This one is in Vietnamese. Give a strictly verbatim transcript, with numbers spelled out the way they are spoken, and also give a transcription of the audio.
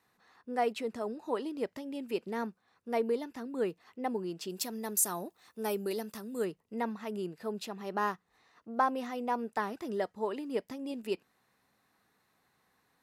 Ngày truyền thống Hội Liên hiệp Thanh niên Việt Nam, ngày mười lăm tháng mười năm một nghìn chín trăm năm mươi sáu, ngày mười lăm tháng mười năm hai nghìn không trăm hai mươi ba. ba mươi hai năm tái thành lập Hội Liên hiệp Thanh niên Việt